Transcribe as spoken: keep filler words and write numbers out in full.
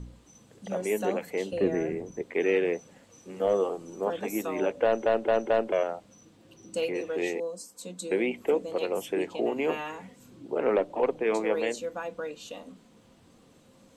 también de la gente, de, de querer no, no seguir dilatando tan, tan, tan, tan, que es previsto para el once de junio. Bueno, la Corte obviamente